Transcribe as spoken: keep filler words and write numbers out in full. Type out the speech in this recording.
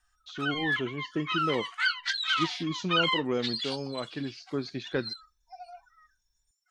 sujo, a gente tem que, não, isso, isso não é problema. Então, aquelas coisas que a gente fica